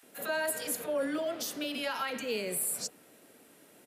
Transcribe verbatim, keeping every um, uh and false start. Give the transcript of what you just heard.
First is for Launch Media Ideas.